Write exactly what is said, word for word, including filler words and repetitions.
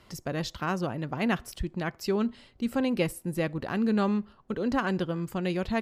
gibt es bei der Straso eine Weihnachtstütenaktion, die von den Gästen sehr gut angenommen und unter anderem von der J H